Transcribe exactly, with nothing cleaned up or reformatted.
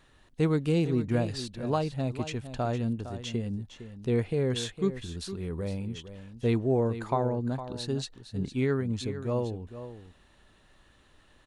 They were gaily dressed, a light handkerchief tied under the chin, their hair scrupulously arranged. They wore coral necklaces and earrings of gold.